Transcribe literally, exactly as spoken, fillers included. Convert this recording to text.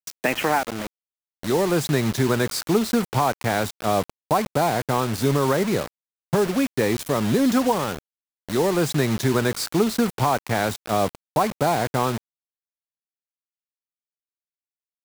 Thanks for having me. You're listening to an exclusive podcast of Fight Back on Zoomer Radio. Heard weekdays from noon to one. You're listening to an exclusive podcast of Fight Back on